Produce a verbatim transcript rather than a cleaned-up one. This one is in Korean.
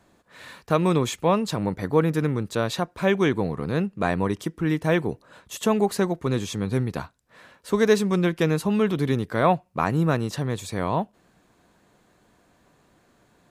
단문 오십 원, 장문 백 원이 드는 문자 샵 팔구일공으로는 말머리 키플리 달고 추천곡 세 곡 보내주시면 됩니다. 소개되신 분들께는 선물도 드리니까요. 많이 많이 참여해주세요.